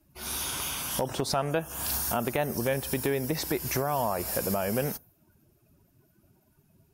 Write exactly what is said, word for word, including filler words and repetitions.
orbital sander, and again we're going to be doing this bit dry at the moment.